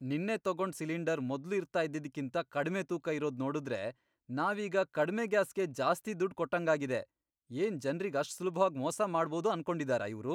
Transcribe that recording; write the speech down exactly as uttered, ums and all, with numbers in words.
ನಿನ್ನೆ ತಗೊಂಡ್ ಸಿಲಿಂಡರ್ ಮೊದ್ಲು ಇರ್ತಾ ಇದ್ದಿದ್ಕಿಂತ ಕಡ್ಮೆ ತೂಕ ಇರೋದ್ ನೋಡುದ್ರೆ ನಾವೀಗ ಕಡ್ಮೆ ಗ್ಯಾಸ್ಗೆ ಜಾಸ್ತಿ ದುಡ್ಡ್ ಕೊಟ್ಟಂಗಾಗಿದೆ. ಏನ್ ಜನ್ರಿಗ್ ಅಷ್ಟ್ ಸುಲಭವಾಗ್ ಮೋಸ ಮಾಡ್ಬೋದು ಅನ್ಕೊಂಡಿದಾರ ಇವ್ರು?!